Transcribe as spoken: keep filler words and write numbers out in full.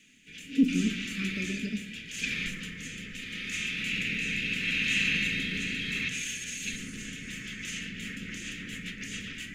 Santai banget.